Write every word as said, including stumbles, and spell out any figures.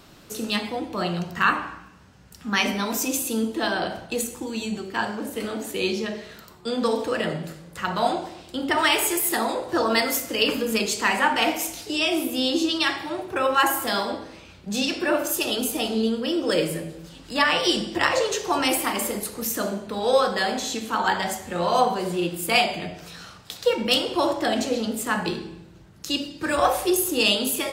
que me acompanham, tá? Mas não se sinta excluído caso você não seja um doutorando, tá bom? Então esses são pelo menos três dos editais abertos que exigem a comprovação de proficiência em língua inglesa. E aí, pra gente começar essa discussão toda, antes de falar das provas e etcétera, o que é bem importante a gente saber? Que proficiência